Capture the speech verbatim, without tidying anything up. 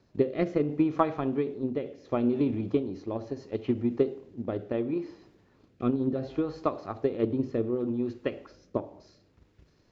The S and P five hundred index finally regained its losses attributed by tariffs on industrial stocks after adding several new tech stocks.